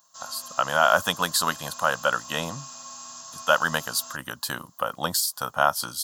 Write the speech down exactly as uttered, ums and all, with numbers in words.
I mean, I think Link's Awakening is probably a better game. That remake is pretty good too, but Link's to the Past is